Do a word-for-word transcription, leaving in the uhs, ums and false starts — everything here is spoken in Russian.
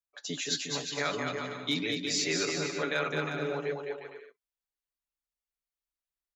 Арктическим океаном или Северным полярным морем.